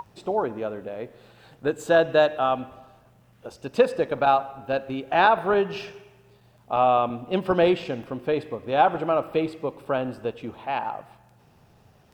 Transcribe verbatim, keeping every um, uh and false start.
story the other day that said that um, a statistic about that the average um, information from Facebook, the average amount of Facebook friends that you have,